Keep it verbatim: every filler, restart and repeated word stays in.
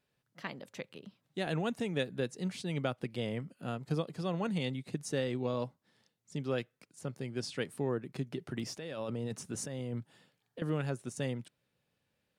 kind of tricky. Yeah, and one thing that, that's interesting about the game, because um, because on one hand, you could say, well, it seems like something this straightforward, it could get pretty stale. I mean, it's the same, everyone has the same